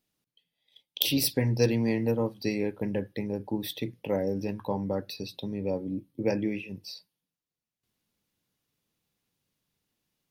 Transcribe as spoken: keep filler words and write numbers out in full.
She spent the remainder of the year conducting acoustic trials and combat system evaluations.